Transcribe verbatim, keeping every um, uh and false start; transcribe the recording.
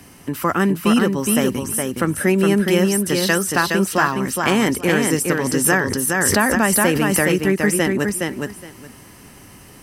And for unbeatable, for unbeatable savings, savings from premium, from premium gifts, gifts to show-stopping flowers, flowers and irresistible, and irresistible desserts. desserts. Start by Start saving thirty-three percent with